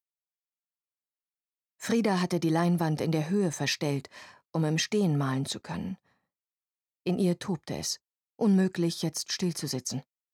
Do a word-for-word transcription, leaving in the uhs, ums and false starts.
Frida hatte die Leinwand in der Höhe verstellt, um im Stehen malen zu können. In ihr tobte es, unmöglich, jetzt stillzusitzen.